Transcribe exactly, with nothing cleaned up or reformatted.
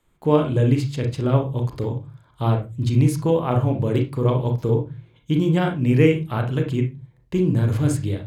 ᱠᱚᱣᱟᱜ ᱞᱟᱹᱞᱤᱥ ᱪᱟᱪᱞᱟᱣ ᱚᱠᱛᱚ ᱟᱨ ᱡᱤᱱᱤᱥ ᱠᱚ ᱟᱨᱦᱚᱸ ᱵᱟᱹᱲᱤᱡ ᱠᱚᱨᱟᱣ ᱚᱠᱛᱚ ᱤᱧ ᱤᱧᱟᱹᱜ ᱱᱤᱨᱟᱹᱭ ᱟᱫ ᱞᱟᱹᱜᱤᱫ ᱛᱤᱧ ᱱᱟᱨᱵᱷᱟᱥ ᱜᱮᱭᱟ ᱾